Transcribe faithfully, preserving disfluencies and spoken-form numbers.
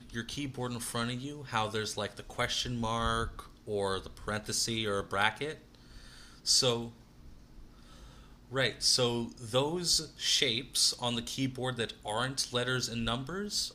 your keyboard in front of you, how there's like the question mark or the parenthesis or a bracket. So, right, so those shapes on the keyboard that aren't letters and numbers